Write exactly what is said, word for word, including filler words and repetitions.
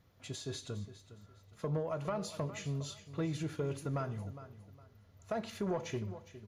system. For more advanced functions, please refer to the manual. Thank you for watching.